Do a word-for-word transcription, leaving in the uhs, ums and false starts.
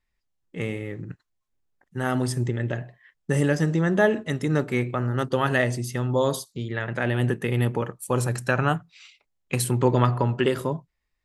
Eh, Nada muy sentimental. Desde lo sentimental, entiendo que cuando no tomas la decisión vos y lamentablemente te viene por fuerza externa, es un poco más complejo.